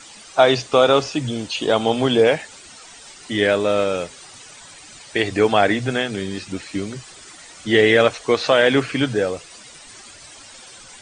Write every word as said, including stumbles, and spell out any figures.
A história é o seguinte, é uma mulher que ela perdeu o marido, né, no início do filme, e aí ela ficou só ela e o filho dela.